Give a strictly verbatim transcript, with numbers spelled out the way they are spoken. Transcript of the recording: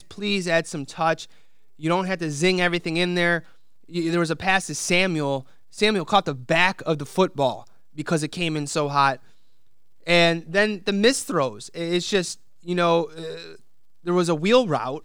Please add some touch. You don't have to zing everything in there. There was a pass to Samuel. Samuel caught the back of the football because it came in so hot. And then the missed throws. It's just, you know, uh, there was a wheel route